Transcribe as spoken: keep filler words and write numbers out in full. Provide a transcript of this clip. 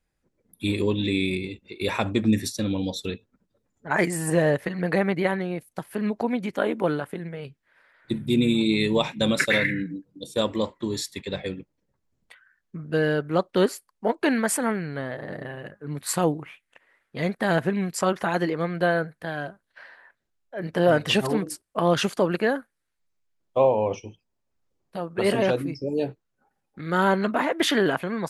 يقول لي يحببني في السينما المصرية. عايز آه، فيلم جامد يعني. طب فيلم كوميدي طيب ولا فيلم ايه؟ اديني واحدة مثلا فيها بلوت تويست كده حلو. ببلوت تويست ممكن مثلا آه، المتسول. يعني انت فيلم المتسول بتاع عادل امام ده، انت انت انت شفت متصور. متس... اه شفته قبل كده؟ اه اه شفت. طب ايه بس مش رايك قديم فيه؟ شوية. ما انا ما بحبش الافلام